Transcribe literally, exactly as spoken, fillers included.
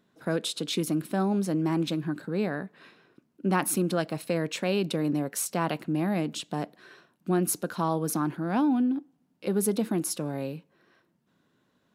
approach to choosing films and managing her career. That seemed like a fair trade during their ecstatic marriage, but once Bacall was on her own, it was a different story.